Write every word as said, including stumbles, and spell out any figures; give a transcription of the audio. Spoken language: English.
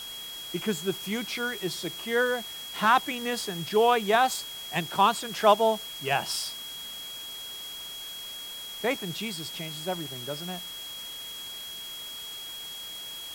because the future is secure. Happiness and joy, yes. And constant trouble, yes. Faith in Jesus changes everything, doesn't it?